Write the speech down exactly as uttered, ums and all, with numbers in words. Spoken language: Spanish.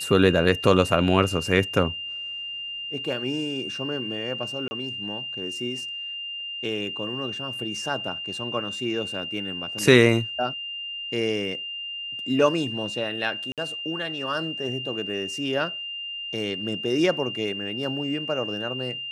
suele tal vez todos los almuerzos esto. Es que a mí, yo me, me había pasado lo mismo que decís, eh, con uno que se llama Frisata, que son conocidos, o sea, tienen bastante Sí, publicidad. Eh, lo mismo, o sea, en la, quizás un año antes de esto que te decía, eh, me pedía porque me venía muy bien para ordenarme